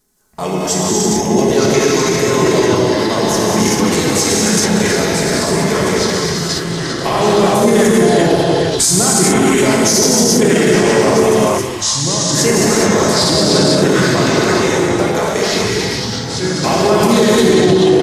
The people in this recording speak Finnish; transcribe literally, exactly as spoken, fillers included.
Aluksi tullut ja kertoo lausun viikojen sen peräisen hallituksen. Alla Pirko, Snadi ja Suhteella. Seuraava suunnitelma takaperin. Alla Pirko,